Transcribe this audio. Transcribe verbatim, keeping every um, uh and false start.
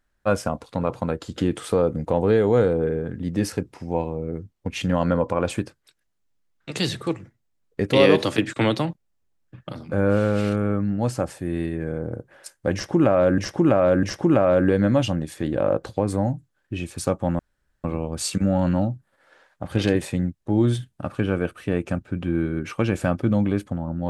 Ah, c'est important d'apprendre à kicker et tout ça. Donc en vrai, ouais, euh, l'idée serait de pouvoir euh, continuer un même par la suite. Ok, c'est cool. Et toi Et euh, t'en alors? fais depuis combien de temps? Ah, Euh, moi, ça fait. euh, bah, du coup, la, du coup, la, du coup la, le M M A, j'en ai fait il y a trois ans. J'ai fait ça pendant genre six mois, un an. Après, ok. j'avais fait une pause. Après, j'avais repris avec un peu de. Je crois que j'avais fait un peu d'anglaise pendant un mois.